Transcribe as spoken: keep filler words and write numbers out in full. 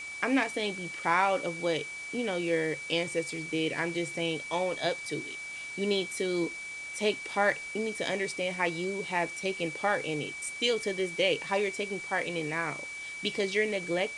I'm not saying be proud of what, you know, your ancestors did. I'm just saying own up to it. You need to take part. You need to understand how you have taken part in it still to this day, how you're taking part in it now, because you're neglecting